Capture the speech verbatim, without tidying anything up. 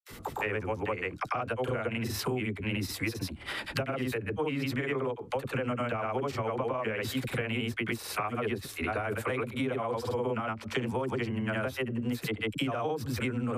vode, a da organi su uvijek nini svjesni. Da bi se izbjeglo potrebno da vođa obavlja iskreni ispit savjesti, da reflektira o svom načinu vođenja sjednice i da obzirno